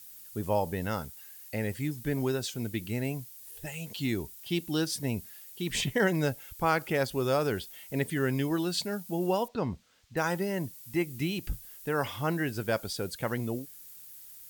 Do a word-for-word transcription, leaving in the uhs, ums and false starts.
we've all been on. And if you've been with us from the beginning, thank you. Keep listening. Keep sharing the podcast with others. And if you're a newer listener, well, welcome. Dive in, dig deep. There are hundreds of episodes covering the